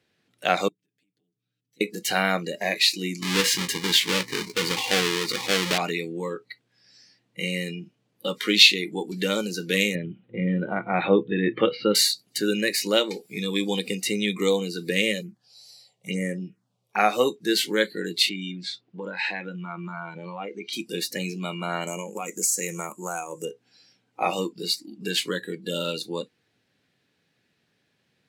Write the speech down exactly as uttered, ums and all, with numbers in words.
I hope people take the time to actually listen to this record as a whole, as a whole body of work, and appreciate what we've done as a band. And I, I hope that it puts us to the next level. You know, we want to continue growing as a band, and I hope this record achieves what I have in my mind. And I like to keep those things in my mind. I don't like to say them out loud, but I hope this this record does what